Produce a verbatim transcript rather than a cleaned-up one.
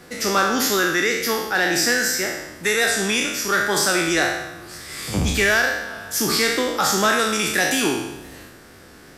hecho mal uso del derecho a la licencia debe asumir su responsabilidad y quedar sujeto a sumario administrativo